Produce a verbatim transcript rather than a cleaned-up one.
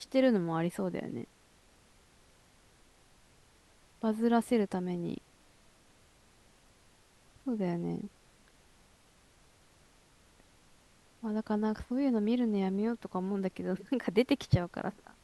してるのもありそうだよね。バズらせるために。そうだよね。まあだからなんかそういうの見るのやめようとか思うんだけど、なんか出てきちゃうからさ。